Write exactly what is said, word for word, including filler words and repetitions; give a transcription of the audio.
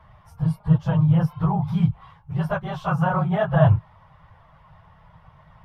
Styczeń jest drugi. dwudziesta pierwsza zero jeden.